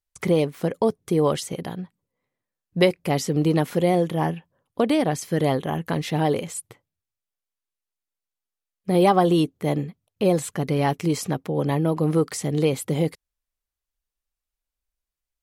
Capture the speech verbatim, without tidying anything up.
skrev för åttio år sedan. Böcker som dina föräldrar och deras föräldrar kanske har läst. När jag var liten älskade jag att lyssna på när någon vuxen läste högt.